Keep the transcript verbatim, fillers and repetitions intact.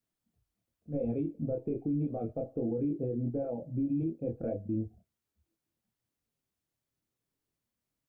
Mary batté quindi i malfattori e liberò Billy e Freddie.